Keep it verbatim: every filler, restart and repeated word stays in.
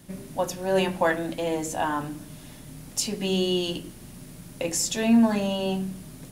What's really important is um, to be extremely